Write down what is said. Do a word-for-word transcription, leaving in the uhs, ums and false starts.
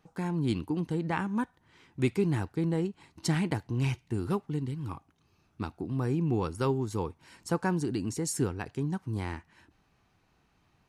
cam nhìn cũng thấy đã mắt, vì cây nào cây nấy trái đặc nghẹt từ gốc lên đến ngọn. Mà cũng mấy mùa dâu rồi, sao cam dự định sẽ sửa lại cái nóc nhà